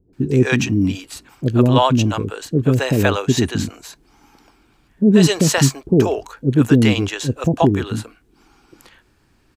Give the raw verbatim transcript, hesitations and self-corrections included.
the urgent needs of large numbers of their fellow citizens. There's incessant talk of the dangers of populism.